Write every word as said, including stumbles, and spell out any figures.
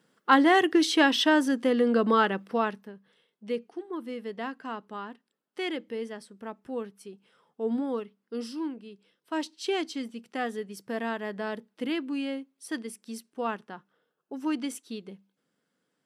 Aleargă și așează-te lângă marea poartă. De cum mă vei vedea că apar, te repezi asupra porții, omori, înjunghii, faci ceea ce-ți dictează disperarea, dar trebuie să deschizi poarta. O voi deschide.